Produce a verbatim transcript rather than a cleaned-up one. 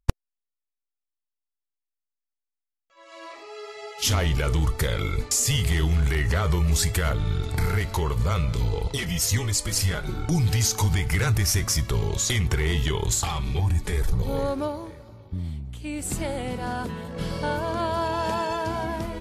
Chayla Durcal sigue un legado musical, recordando edición especial, un disco de grandes éxitos, entre ellos Amor Eterno. Como quisiera